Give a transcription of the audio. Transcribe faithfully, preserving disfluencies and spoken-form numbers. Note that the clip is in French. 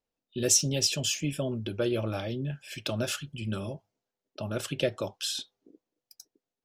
L'assignation suivante de Bayerlein fut en Afrique du Nord, dans l'Afrika Korps.